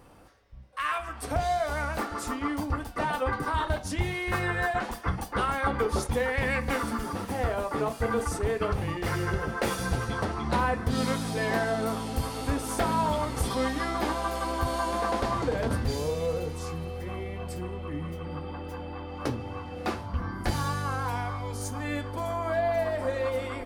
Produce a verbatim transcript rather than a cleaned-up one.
I return to you without apology. I understand if you have nothing to say to me. I do declare this song's for you. That's what you mean to me. Time will slip away.